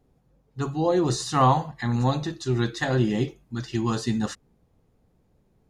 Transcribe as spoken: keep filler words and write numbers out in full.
The boy was strong and wanted to retaliate, but he was in a